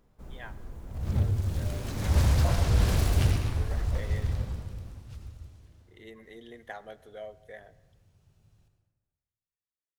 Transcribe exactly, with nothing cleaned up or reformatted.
Yeah. ايه إيه اللي انت عملته ده وبتاع؟